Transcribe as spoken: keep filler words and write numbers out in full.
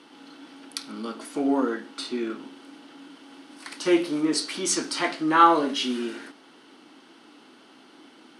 and look forward to taking this piece of technology